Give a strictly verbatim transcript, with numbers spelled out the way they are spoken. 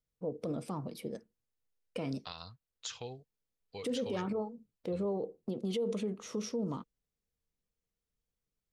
我不能放回去的概念啊。抽，我就是比方说，比如说你你这个不是出数吗？